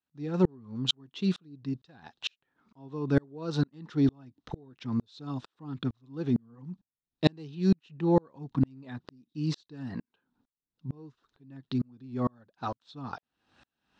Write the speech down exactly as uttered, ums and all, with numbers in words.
The other rooms were chiefly detached, although there was an entry-like porch on the south front of the living room and a huge door opening at the east end, both connecting with the yard outside.